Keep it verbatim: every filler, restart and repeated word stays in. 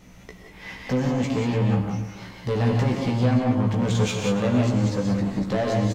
Todos nos que ir, ¿no? Delante de que llamo con nuestros problemas y nuestras dificultades.